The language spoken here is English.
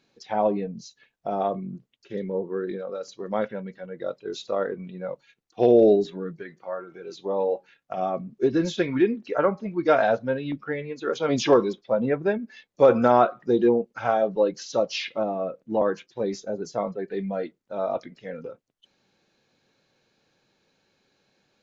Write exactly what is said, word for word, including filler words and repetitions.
Italians um, came over. You know, that's where my family kind of got their start, and you know, Poles were a big part of it as well. Um, it's interesting. We didn't. I don't think we got as many Ukrainians or. I mean, sure, there's plenty of them, but not. They don't have like such a large place as it sounds like they might uh, up in Canada.